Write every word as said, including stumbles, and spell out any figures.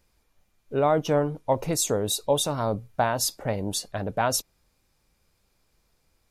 Larger orchestras also have bass prims and bass